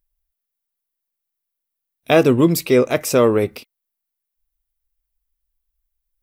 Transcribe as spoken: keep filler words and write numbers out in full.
Add a room scale X R rig.